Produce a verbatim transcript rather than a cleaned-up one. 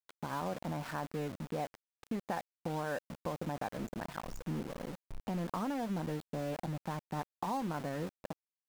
loud, and I had to get two sets for both of my bedrooms in my house immediately. And in honor of Mother's Day and the fact that all mothers,